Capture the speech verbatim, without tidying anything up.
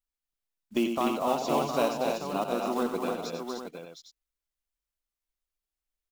The fund also invests in other derivatives.